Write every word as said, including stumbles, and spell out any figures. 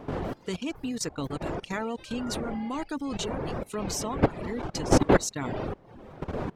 the hit musical about Carole King's remarkable journey from songwriter to superstar.